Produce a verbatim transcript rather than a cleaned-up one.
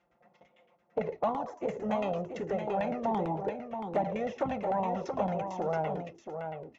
It owes its name to the green mold that usually grows on its road.